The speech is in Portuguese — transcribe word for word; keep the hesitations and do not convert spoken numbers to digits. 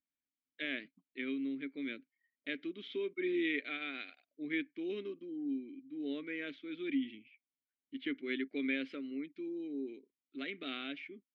É, eu não recomendo. É tudo sobre a, o retorno do, do homem às suas origens. E, tipo, ele começa muito lá embaixo.